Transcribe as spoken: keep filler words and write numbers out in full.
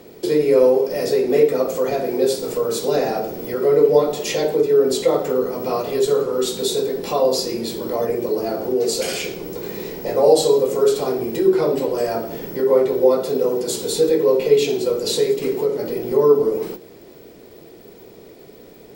Video as a makeup for having missed the first lab. You're going to want to check with your instructor about his or her specific policies regarding the lab rule section. And also, the first time you do come to lab, you're going to want to note the specific locations of the safety equipment in your room.